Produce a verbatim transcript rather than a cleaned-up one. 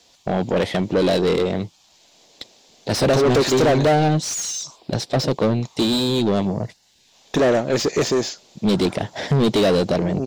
como por ejemplo la de las horas más lindas las paso contigo, amor. Claro, ese, ese es mítica, mítica totalmente.